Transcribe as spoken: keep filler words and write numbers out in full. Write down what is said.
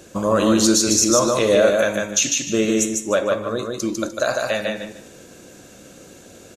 Honor uses his long hair and chip-based weaponry to attack enemies.